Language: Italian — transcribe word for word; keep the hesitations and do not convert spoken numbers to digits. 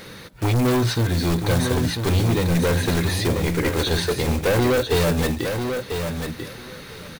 Windows risulta essere disponibile in diverse versioni per i processori Intel e A M D.